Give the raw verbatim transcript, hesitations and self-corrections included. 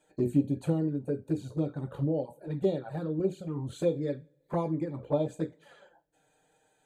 if you determine that this is not going to come off. And again, I had a listener who said he had a problem getting a plastic